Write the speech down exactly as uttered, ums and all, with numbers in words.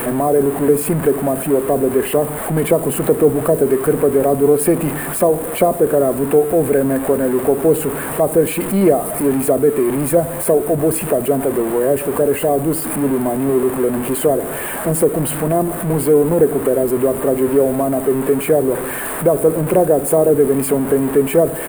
Mare lucrurile simple, cum ar fi o tablă de șah, cum e cea cusută pe o bucată de cârpă de Radu Rosetti, sau cea pe care a avut-o o vreme Corneliu Coposu, la fel și Ia Elizabetei Rizea, sau obosita geantă de voiaj cu care și-a adus Iuliu Maniu lucrurile în închisoare. Însă, cum spuneam, muzeul nu recuperează doar tragedia umană a penitenciarilor. De altfel, întreaga țară devenise un penitenciar.